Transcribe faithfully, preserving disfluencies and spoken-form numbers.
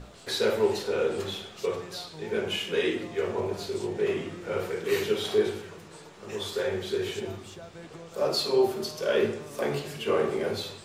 Several turns, but eventually your monitor will be perfectly adjusted and will stay in position. That's all for today. Thank you for joining us.